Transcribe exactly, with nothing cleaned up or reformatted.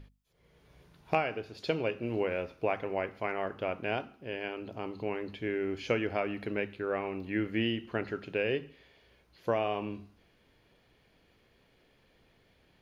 Hi, this is Tim Layton with black and white fine art dot net, and I'm going to show you how you can make your own U V printer today from